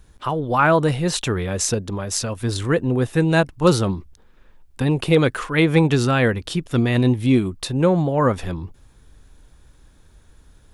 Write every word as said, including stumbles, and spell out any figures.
How wild a history, I said to myself, is written within that bosom. Then came a craving desire to keep the man in view, to know more of him.